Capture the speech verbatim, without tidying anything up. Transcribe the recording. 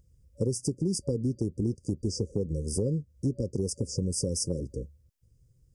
растеклись побитой плиткой пешеходных зон и потрескавшемуся асфальту.